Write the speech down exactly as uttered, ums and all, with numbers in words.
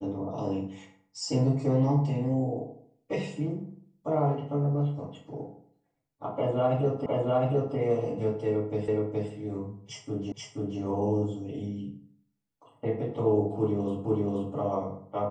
ali, sendo que eu não tenho perfil para a área de programação, tipo, apesar de eu ter, apesar de eu ter, de eu ter o perfil, o perfil estudi- estudioso e sempre estou curioso, curioso para